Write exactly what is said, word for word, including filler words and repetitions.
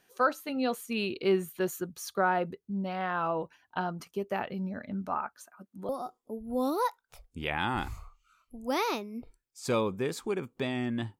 first thing you'll see is the subscribe now um, to get that in your inbox. I would lo- what? Yeah. When? So this would have been